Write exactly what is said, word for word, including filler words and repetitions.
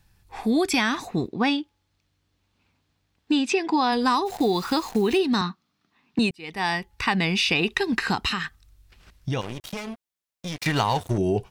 狐假虎威。你见过老虎和狐狸吗？你觉得它们谁更可怕？有一天，一只老虎